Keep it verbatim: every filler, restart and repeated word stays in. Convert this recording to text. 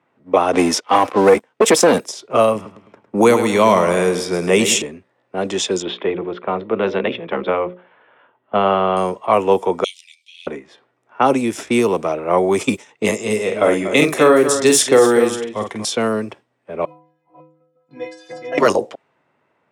bodies operate. What's your sense of where we are as a nation, not just as a state of Wisconsin, but as a nation in terms of uh, our local governing bodies? How do you feel about it? Are we, are you encouraged, discouraged, or concerned at all? Mixed.